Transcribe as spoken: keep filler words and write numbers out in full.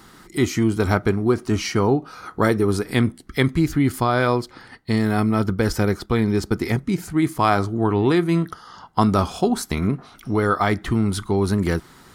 issues that happened with this show, right? There was the M P three files, and I'm not the best at explaining this, but the M P three files were living on the hosting where iTunes goes and gets